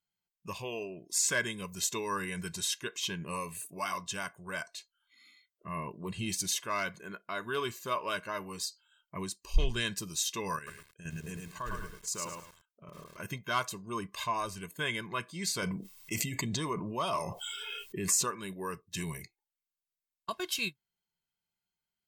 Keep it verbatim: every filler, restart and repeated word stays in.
the whole setting of the story and the description of Wild Jack Rhett, uh, when he's described. And I really felt like I was, I was pulled into the story and, and, and part of it. So, uh, I think that's a really positive thing. And like you said, if you can do it well, it's certainly worth doing. I'll bet you